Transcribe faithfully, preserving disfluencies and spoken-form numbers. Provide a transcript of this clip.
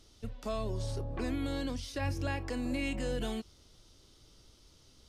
You post subliminal shots like a nigga don't